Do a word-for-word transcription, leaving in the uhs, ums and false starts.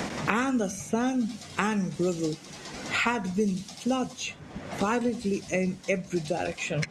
and the son and brother had been plunged violently in every direction.